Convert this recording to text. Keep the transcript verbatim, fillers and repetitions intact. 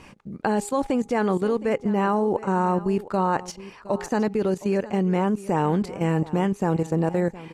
uh, slow things down a little bit now. Uh, we've got Oksana Bilozir and Man Sound, and Man Sound is another